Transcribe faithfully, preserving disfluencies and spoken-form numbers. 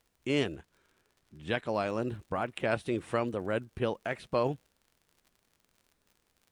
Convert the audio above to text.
in Jekyll Island, broadcasting from the Red Pill Expo.